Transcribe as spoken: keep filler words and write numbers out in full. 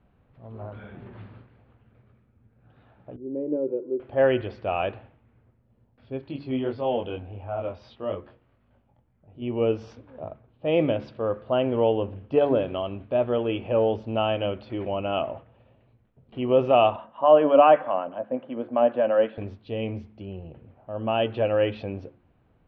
Amen. You may know that Luke Perry just died, fifty-two years old, and he had a stroke. He was uh, famous for playing the role of Dylan on Beverly Hills nine oh two one oh. He was a Hollywood icon. I think he was my generation's James Dean, or my generation's